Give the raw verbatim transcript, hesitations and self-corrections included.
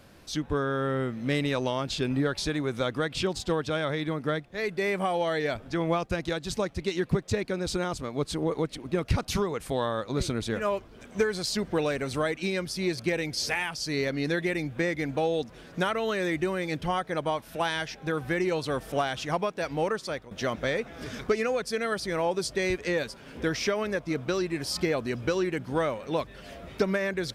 Super Mania launch in New York City with uh, Greg Schultz, Storage I O. How you doing, Greg? Hey, Dave. How are you? Doing well, thank you. I'd just like to get your quick take on this announcement. What's what? what you know, cut through it for our listeners here. You know, there's a superlatives, right? E M C is getting sassy. I mean, they're getting big and bold. Not only are they doing and talking about Flash, their videos are flashy. How about that motorcycle jump, eh? But you know what's interesting in all this, Dave, is they're showing that the ability to scale, the ability to grow. Look, demand is